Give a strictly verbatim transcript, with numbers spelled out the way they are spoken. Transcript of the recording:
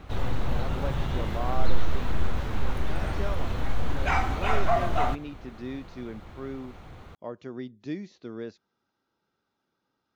One of the things that we need to do to improve or to reduce the risk